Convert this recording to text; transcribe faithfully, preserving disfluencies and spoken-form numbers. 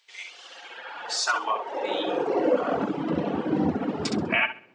some of the uh,